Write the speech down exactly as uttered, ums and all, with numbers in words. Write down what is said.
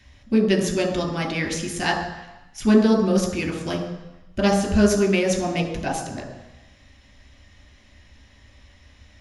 "We've been swindled, my dears," he said. "Swindled most beautifully. But I suppose we may as well make the best of it."